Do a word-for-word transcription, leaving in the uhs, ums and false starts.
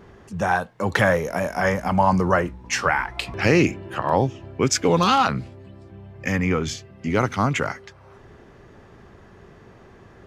that, okay, I, I, I'm on the right track. Hey, Carl, what's going on? And he goes, you got a contract.